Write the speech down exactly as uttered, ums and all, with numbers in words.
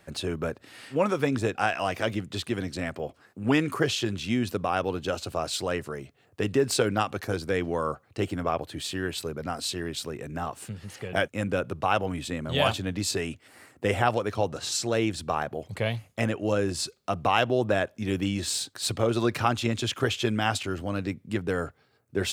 too. But one of the things that I like, I'll give, just give an example. When Christians use the Bible to justify slavery, they did so not because they were taking the Bible too seriously, but not seriously enough. That's good. At, in the, the Bible Museum in yeah. Washington, D C, they have what they call the Slave's Bible. Okay. And it was a Bible that, you know, these supposedly conscientious Christian masters wanted to give their their